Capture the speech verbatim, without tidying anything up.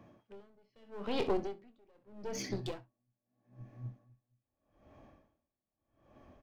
l'un des favoris au début de la Bundesliga.